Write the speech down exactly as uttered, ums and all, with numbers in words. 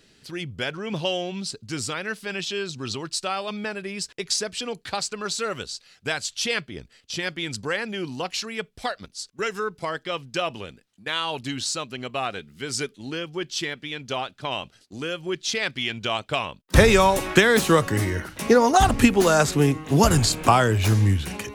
Three-bedroom homes, designer finishes, resort-style amenities, exceptional customer service. That's Champion. Champion's brand-new luxury apartments. River Park of Dublin. Now do something about it. Visit live with champion dot com. live with champion dot com. Hey, y'all. Darius Rucker here. You know, a lot of people ask me, what inspires your music?